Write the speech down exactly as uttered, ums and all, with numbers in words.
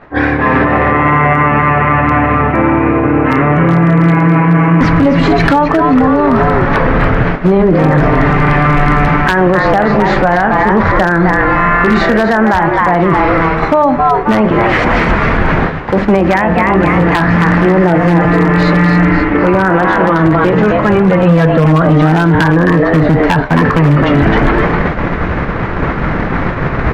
پلیس پیشه چی کار کنیم ماما؟ نمیدونم. انگشتر و گوشبره رو فروختم، پولیشو دادم به اکبری. خب نگرفتم. گفت نگرد مثل تخصیصی و لازمتون باشه. و یا همش رو با هم دیگه جور کنیم بریم یا دو ماه ایجارم حلال تو زود تخالی کنیم.